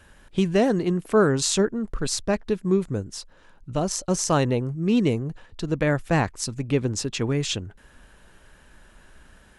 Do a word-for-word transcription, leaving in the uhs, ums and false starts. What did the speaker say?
He then infers certain perspective movements, thus assigning meaning to the bare facts of the given situation.